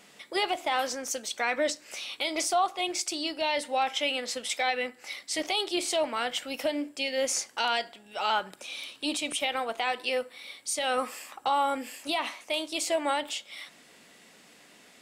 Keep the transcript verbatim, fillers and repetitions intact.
We have a thousand subscribers, and it's all thanks to you guys watching and subscribing. So thank you so much. We couldn't do this uh, um, YouTube channel without you. So um, yeah, thank you so much.